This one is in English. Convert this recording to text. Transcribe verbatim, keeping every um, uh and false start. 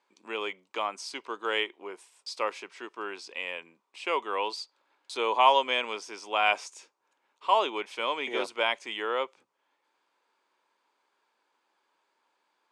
really gone super great with Starship Troopers and Showgirls. So Hollow Man was his last Hollywood film. He yeah. goes back to Europe.